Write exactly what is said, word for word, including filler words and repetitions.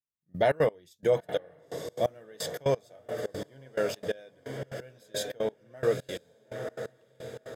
Barrow is Doctor Honoris Causa from Universidad Francisco Marroquín.